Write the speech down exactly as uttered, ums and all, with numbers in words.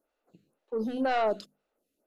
普通的